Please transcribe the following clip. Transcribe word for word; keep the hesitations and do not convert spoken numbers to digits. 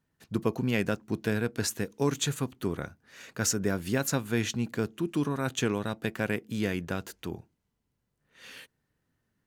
după cum i-ai dat putere peste orice făptură, ca să dea viața veșnică tuturor acelora pe care i-ai dat tu.